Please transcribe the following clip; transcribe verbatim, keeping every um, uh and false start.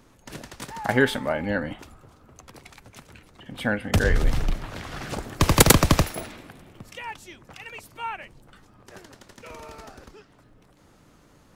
I hear somebody near me. It concerns me greatly. Got you! Enemy spotted!